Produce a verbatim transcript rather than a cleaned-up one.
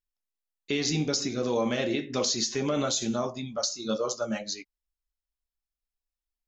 És investigador emèrit del Sistema Nacional d'Investigadors de Mèxic.